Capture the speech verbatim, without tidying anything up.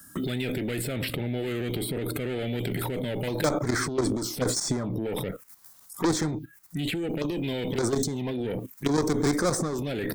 планеты бойцам штурмовой роты сорок второго мотопехотного полка пришлось бы совсем плохо. Впрочем, ничего подобного произойти не могло. Пилоты прекрасно знали,